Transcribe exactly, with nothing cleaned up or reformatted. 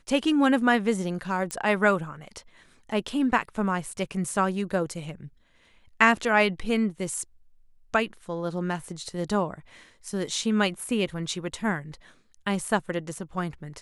Taking one of my visiting cards, I wrote on it, "I came back for my stick and saw you go to him." After I had pinned this spiteful little message to the door, so that she might see it when she returned, I suffered a disappointment.